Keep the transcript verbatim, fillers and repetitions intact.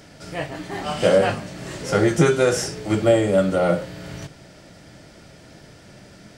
Okay, so he did this with me, and uh,